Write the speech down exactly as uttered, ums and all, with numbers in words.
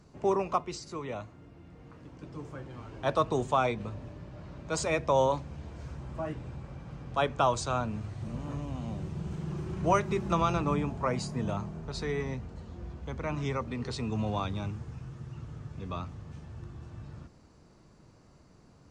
Purong kapis suya. Ito two five yung ano. Ito two five. Tapos ito five. five thousand. Hmm. Worth it naman ano yung price nila. Kasi syempre ang hirap din kasing gumawa niyan. 'Di ba?